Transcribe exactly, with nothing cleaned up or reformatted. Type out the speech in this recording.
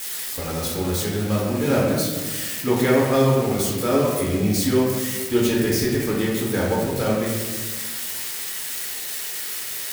para las poblaciones más vulnerables, lo que ha arrojado como resultado el inicio de ochenta y siete proyectos de agua potable